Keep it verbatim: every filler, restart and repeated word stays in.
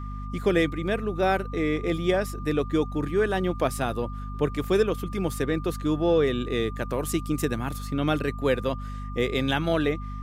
Híjole, en primer lugar, eh, Elías, de lo que ocurrió el año pasado, porque fue de los últimos eventos que hubo el eh, catorce y quince de marzo, si no mal recuerdo, eh, en La Mole,